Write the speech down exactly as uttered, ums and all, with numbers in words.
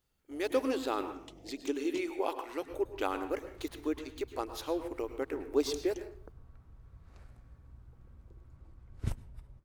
مےٚ توٚگ نہٕ زان زِ گلہری ہیُو اکھ لۄکُٹ جانور کتھ پٲٹھۍ ہیٚکہِ پنژہو فُٹو پٮ۪ٹھٕ ؤسۍ پیتھ